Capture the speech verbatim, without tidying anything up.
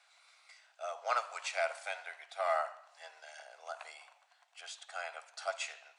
uh, one of which had a Fender guitar, and uh, let me just kind of touch it and